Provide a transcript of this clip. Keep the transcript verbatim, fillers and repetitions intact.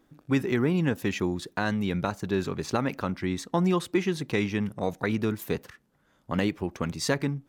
with Iranian officials and the ambassadors of Islamic countries on the auspicious occasion of Eid al-Fitr on April twenty-second,